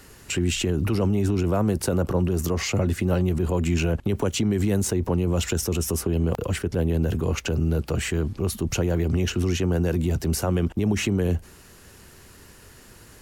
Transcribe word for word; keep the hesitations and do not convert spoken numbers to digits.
Oczywiście dużo mniej zużywamy, cena prądu jest droższa, ale finalnie wychodzi, że nie płacimy więcej, ponieważ przez to, że stosujemy oświetlenie energooszczędne, to się po prostu przejawia mniejszym zużyciem energii, a tym samym nie musimy